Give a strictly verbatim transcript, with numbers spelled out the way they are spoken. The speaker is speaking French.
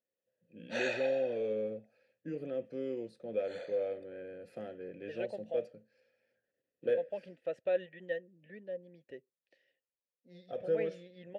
Les gens, heu, hurlent un peu au scandale, quoi, mais enfin les les Et je gens sont pas comprends. très Je mais comprends qu'ils ne fassent pas l'una l'unanimité. Il pour Après moi, moi, je il il man